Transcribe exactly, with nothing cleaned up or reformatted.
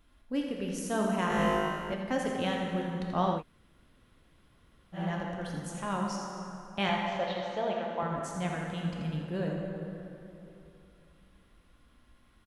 We could be so happy if Cousin Anne wouldn't always in another person's house, and such a silly performance never came to any good.